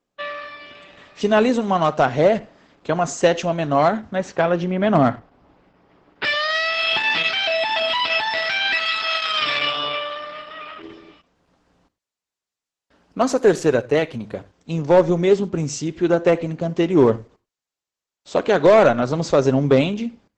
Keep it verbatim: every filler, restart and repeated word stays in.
Finaliza numa nota Ré, que é uma sétima menor na escala de Mi menor. Nossa terceira técnica envolve o mesmo princípio da técnica anterior. Só que agora nós vamos fazer um bend